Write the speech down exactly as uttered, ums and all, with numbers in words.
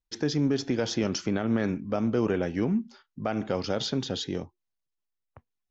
Aquestes investigacions finalment van veure la llum van causar sensació.